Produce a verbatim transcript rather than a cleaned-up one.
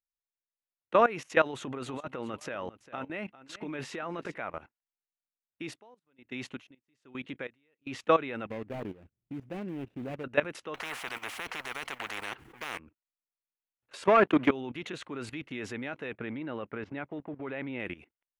Той е изцяло с образователна цел, а не с комерциална такава. Използваните източници са Уикипедия и История на България, издание хиляда деветстотин седемдесет и девета година, БАН. В своето геологическо развитие Земята е преминала през няколко големи ери.